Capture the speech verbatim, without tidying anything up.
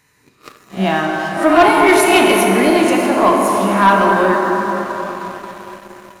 Yeah. From what I understand, it's really difficult to have a lawyer